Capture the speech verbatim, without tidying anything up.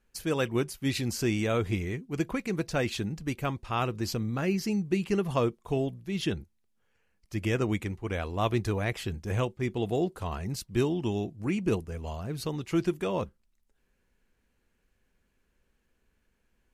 Phil Edwards, Vision C E O here, with a quick invitation to become part of this amazing beacon of hope called Vision. Together we can put our love into action to help people of all kinds build or rebuild their lives on the truth of God.